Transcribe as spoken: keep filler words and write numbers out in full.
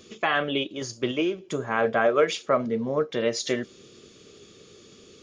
family is believed to have diverged from the more terrestrial